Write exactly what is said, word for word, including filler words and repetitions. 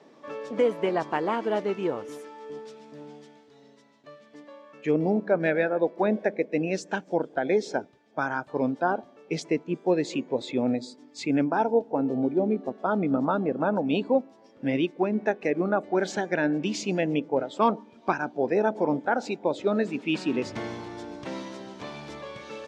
Desde la palabra de Dios. Yo nunca me había dado cuenta que tenía esta fortaleza para afrontar este tipo de situaciones. Sin embargo, cuando murió mi papá, mi mamá, mi hermano, mi hijo, me di cuenta que había una fuerza grandísima en mi corazón para poder afrontar situaciones difíciles.